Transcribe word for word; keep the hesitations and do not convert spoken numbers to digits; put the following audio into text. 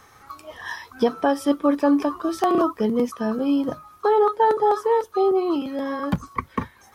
Ya pasé por tanta cosa loca en esta vida, fueron tantas despedidas.